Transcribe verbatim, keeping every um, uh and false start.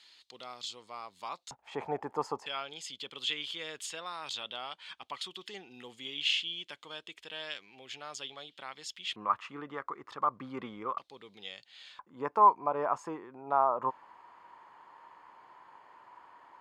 podářovávat všechny tyto sociální sítě, protože jich je celá řada a pak jsou to ty novější, takové ty, které možná zajímají právě spíš mladší lidi, jako i třeba BeReal a podobně. Je to, Marie, asi na